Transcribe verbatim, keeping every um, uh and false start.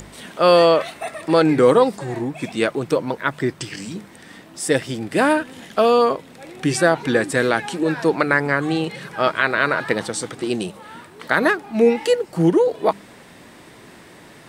uh, mendorong guru gitu ya untuk mengupgrade diri sehingga uh, bisa belajar lagi untuk menangani anak-anak uh, dengan seperti ini. Karena mungkin guru waktu